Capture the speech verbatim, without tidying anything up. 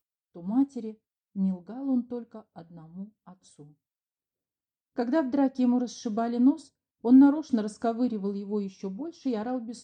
то матери не лгал он только одному отцу. Когда в драке ему расшибали нос, он нарочно расковыривал его еще больше и орал без